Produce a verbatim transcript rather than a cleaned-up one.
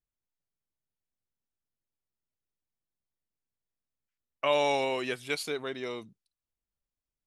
Oh yes, Jet Set Radio.